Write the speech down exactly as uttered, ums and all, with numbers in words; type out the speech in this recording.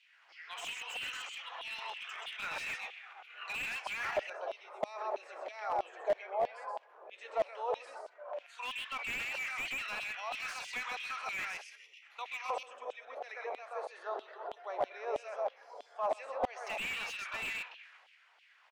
Nossos filhos não tinham de fazer grandes cargas ali de fábricas, de carros, de caminhões e de tratores, fruto também da vida das rodas há séculos atrás. Então, para nós, é um motivo de muita alegria estar festejando junto com a empresa, fazendo parcerias também